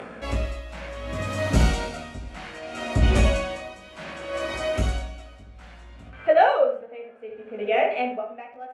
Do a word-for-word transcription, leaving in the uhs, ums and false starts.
Hello, it's the Favorite Safety Kid again, and welcome back to Let's